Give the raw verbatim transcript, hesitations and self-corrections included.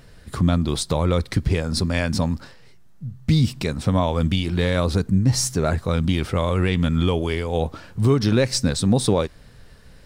Commando Starlight-kupeen, som er en sånn beacon for meg av en bil. Det er altså et mesterverk av en bil fra Raymond Loewy og Virgil Exner, som også var